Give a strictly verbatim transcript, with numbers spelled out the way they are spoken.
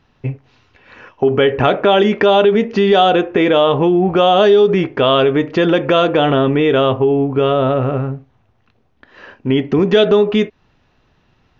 हो बैठा काली car which यार तेरा होऊगा, ओदी कार विच लगा गाना मेरा होऊगा। नी तू जदों की